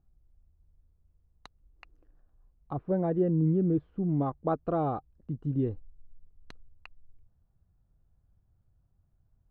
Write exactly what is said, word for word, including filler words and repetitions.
Afin adien ninye me suma patra titilie.